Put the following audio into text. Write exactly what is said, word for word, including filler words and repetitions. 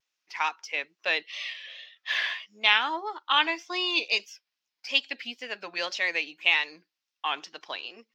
top tip. But now, honestly, it's take the pieces of the wheelchair that you can onto the plane.